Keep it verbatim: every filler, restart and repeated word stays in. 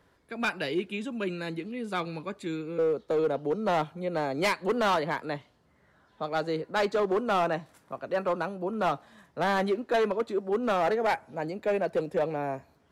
Các bạn để ý ký giúp mình là những cái dòng mà có trừ từ là bốn N, như là nhạc bốn N chẳng hạn này, hoặc là gì đai châu bốn N này, hoặc là đen rau nắng bốn N, là những cây mà có chữ bốn N đấy các bạn, là những cây là thường thường là